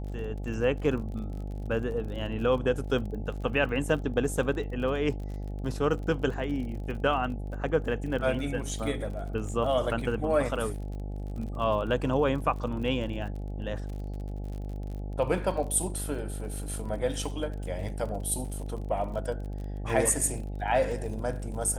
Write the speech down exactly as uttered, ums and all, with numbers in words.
تذاكر بدأ يعني اللي هو بدايه الطب. انت في طبيعي أربعين سنه بتبقى لسه بادئ اللي هو ايه مشوار الطب الحقيقي، بتبداوا عند حاجه ثلاثين أربعين سنه. دي المشكله بقى بالظبط، فانت تبقى متاخر قوي. اه لكن هو ينفع قانونيا يعني من الاخر. طب انت مبسوط في في في مجال شغلك؟ يعني انت مبسوط في طب عامه؟ حاسس ان العائد المادي مثلا